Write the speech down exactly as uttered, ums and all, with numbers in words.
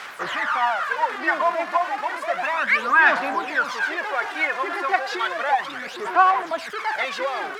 Eu sou fácil. Vamos, vamos, vamos ser breve, não é? Tem muito isso aqui, vamos ser um pouco mais breve. Calma, mas fica quietinho. Hein, João?